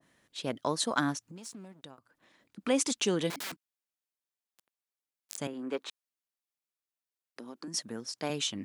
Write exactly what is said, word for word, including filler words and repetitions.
She had also asked Miss Murdoch to place the children, saying that she was at Houghtonsville Station.